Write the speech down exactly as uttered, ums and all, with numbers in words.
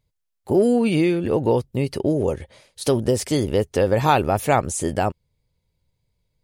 God jul och gott nytt år, stod det skrivet över halva framsidan.